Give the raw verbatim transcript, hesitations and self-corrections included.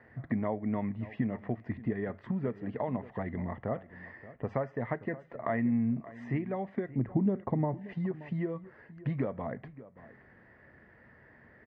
Genau genommen die vierhundertfünfzig, die er ja zusätzlich auch noch frei gemacht hat. Das heißt, er hat jetzt ein C-Laufwerk mit hundert Komma vierundvierzig Gigabyte.